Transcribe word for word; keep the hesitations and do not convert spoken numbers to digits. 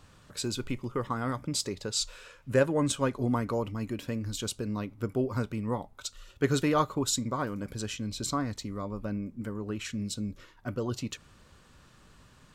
with people who are higher up in status. They're the ones who are like, oh my god, my good thing has just been like, the boat has been rocked, because they are coasting by on their position in society rather than their relations and ability to